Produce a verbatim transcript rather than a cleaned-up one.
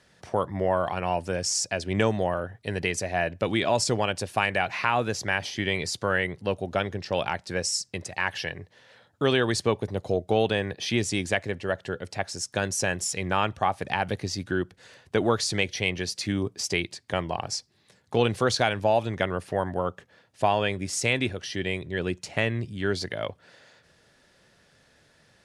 report more on all of this as we know more in the days ahead. But we also wanted to find out how this mass shooting is spurring local gun control activists into action. Earlier, we spoke with Nicole Golden. She is the executive director of Texas Gun Sense, a nonprofit advocacy group that works to make changes to state gun laws. Golden first got involved in gun reform work following the Sandy Hook shooting nearly ten years ago.